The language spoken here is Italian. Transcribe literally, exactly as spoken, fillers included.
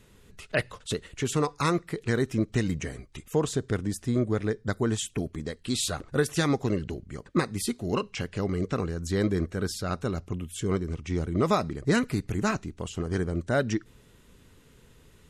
Ecco, sì, ci sono anche le reti intelligenti, forse per distinguerle da quelle stupide, chissà, restiamo con il dubbio. Ma di sicuro c'è che aumentano le aziende interessate alla produzione di energia rinnovabile e anche i privati possono avere vantaggi